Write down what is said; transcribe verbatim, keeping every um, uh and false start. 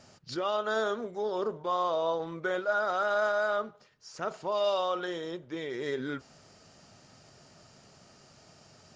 canım kurban belem sefali dil